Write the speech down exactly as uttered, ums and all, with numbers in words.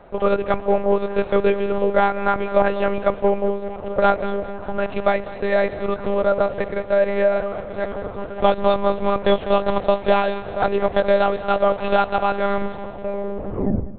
Todo campo mudo, desceu devido lugar na Vila Região em Campo Mudo, no Brasil, como é que vai ser a estrutura da Secretaria? Nós vamos manter os programas sociais a nível federal e estadual que já trabalhamos.